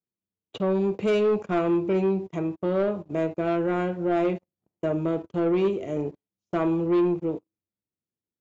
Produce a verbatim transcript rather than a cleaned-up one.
Chongpeng Kambing Temple, Margaret Rive Dormitory and Surin Road.